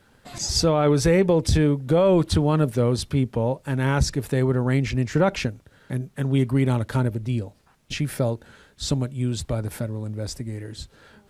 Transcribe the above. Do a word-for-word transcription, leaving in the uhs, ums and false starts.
So I was able to go to one of those people and ask if they would arrange an introduction. And, and we agreed on a kind of a deal. She felt somewhat used by the federal investigators.